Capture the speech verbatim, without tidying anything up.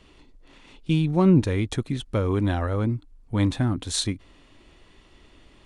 He one day took his bow and arrow and went out to seek